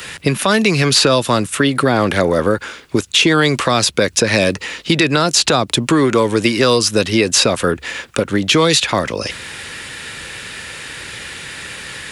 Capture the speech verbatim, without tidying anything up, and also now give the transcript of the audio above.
In finding himself on free ground, however, with cheering prospects ahead, he did not stop to brood over the ills that he had suffered, but rejoiced heartily.